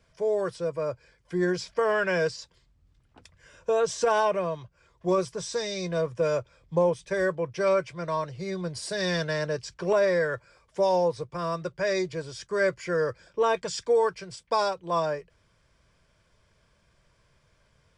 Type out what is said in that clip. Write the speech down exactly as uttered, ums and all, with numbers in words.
force of a fierce furnace. Uh, Sodom was the scene of the most terrible judgment on human sin, and its glare falls upon the pages of Scripture like a scorching spotlight.